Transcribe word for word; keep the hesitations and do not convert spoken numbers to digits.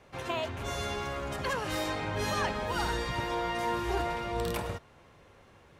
Cake. Ugh, what, what?